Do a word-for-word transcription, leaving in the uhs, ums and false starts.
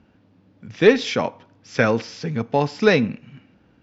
this shop sells Singapore Sling